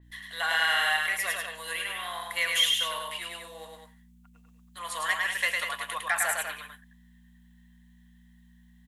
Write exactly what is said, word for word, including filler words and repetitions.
la, che ne so, il pomodorino che è uscito più, non lo so, non è perfetto, ma che tu a casa ti